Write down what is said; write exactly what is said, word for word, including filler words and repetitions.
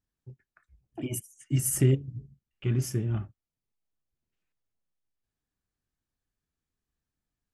E, e C, aquele C, ó.